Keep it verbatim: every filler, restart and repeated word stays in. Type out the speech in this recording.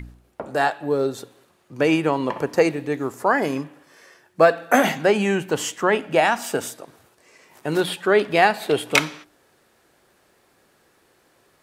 that was made on the potato digger frame, but they used a straight gas system. And this straight gas system